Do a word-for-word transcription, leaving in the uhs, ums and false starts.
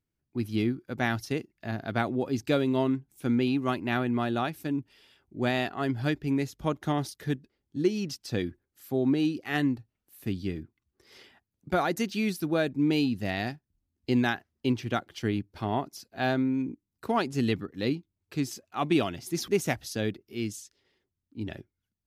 with you about it, uh, about what is going on for me right now in my life and where I'm hoping this podcast could lead to for me and for you. But I did use the word me there in that introductory part um, quite deliberately, because I'll be honest, this this episode is, you know,